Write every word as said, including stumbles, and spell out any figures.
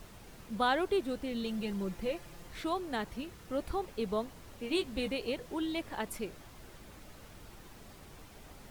বারোটি জ্যোতির্লিঙ্গের মধ্যে সোমনাথই প্রথম এবং ঋগ্বেদে এর উল্লেখ আছে।